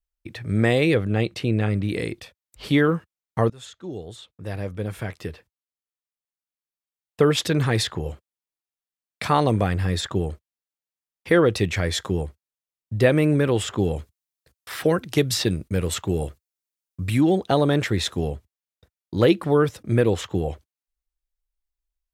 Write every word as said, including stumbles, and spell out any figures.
May of nineteen ninety-eight. Here are the schools that have been affected. Thurston High School, Columbine High School, Heritage High School, Deming Middle School, Fort Gibson Middle School, Buell Elementary School, Lake Worth Middle School,